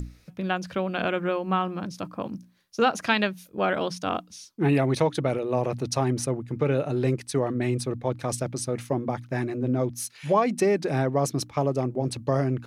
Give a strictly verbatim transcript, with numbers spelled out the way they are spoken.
in Landskrona, Örebro, Malmö and Stockholm. So that's kind of where it all starts. And yeah, we talked about it a lot at the time, so we can put a, a link to our main sort of podcast episode from back then in the notes. Why did uh, Rasmus Paludan want to burn